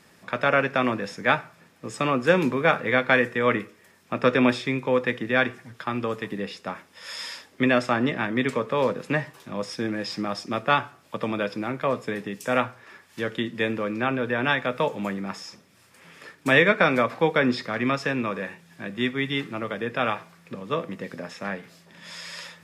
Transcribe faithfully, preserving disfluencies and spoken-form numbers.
語られたのですが、その全部が描かれており、とても信仰的であり感動的でした。皆さんに見ることをですねお勧めします。またお友達なんかを連れて行ったら良き伝道になるのではないかと思います。まあ、映画館が福岡にしかありませんので ディーブイディー などが出たらどうぞ見てください。